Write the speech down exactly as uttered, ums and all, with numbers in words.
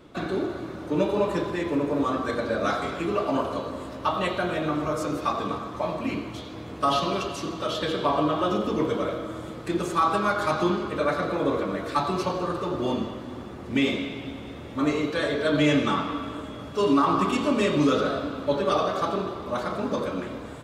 কিন্তু কোনো কোনো ক্ষেত্রে কোনো কোনো মানুষ দেখা যায় রাখে, এগুলো অনর্থক। আপনি একটা মেয়ের নাম রাখছেন ফাতেমা, কমপ্লিট, তার সঙ্গে তার শেষে বাবার নামটা যুক্ত করতে পারেন, কিন্তু ফাতেমা খাতুন এটা রাখার কোনো দরকার নেই। খাতুন শব্দটা তো বোন, মেয়ে, মানে এটা এটা মেয়ের নাম, তো নাম থেকেই তো মেয়ে বোঝা যায়, অতএব আলাদা খাতুন রাখার কোনো দরকার নেই।